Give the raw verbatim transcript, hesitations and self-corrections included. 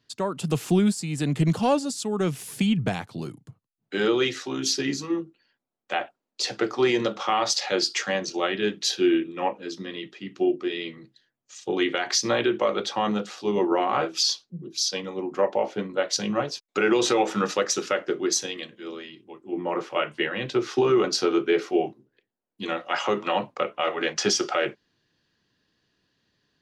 start to the flu season can cause a sort of feedback loop. Early flu season, that typically in the past has translated to not as many people being fully vaccinated by the time that flu arrives. We've seen a little drop-off in vaccine rates, but it also often reflects the fact that we're seeing an early or, or modified variant of flu, and so that therefore, you know, I hope not, but I would anticipate